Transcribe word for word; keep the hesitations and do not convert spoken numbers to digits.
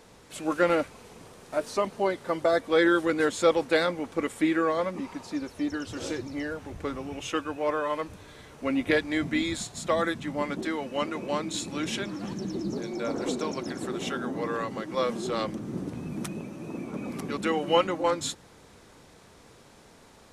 So we're gonna, at some point, come back later when they're settled down. We'll put a feeder on them. You can see the feeders are sitting here. We'll put a little sugar water on them. When you get new bees started, you want to do a one-to-one solution. And uh, they're still looking for the sugar water on my gloves. Um, you'll do a one-to-one